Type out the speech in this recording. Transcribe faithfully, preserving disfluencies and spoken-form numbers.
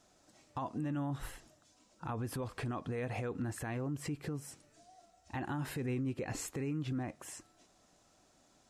Up in the north, I was working up there helping asylum seekers, and after them you get a strange mix.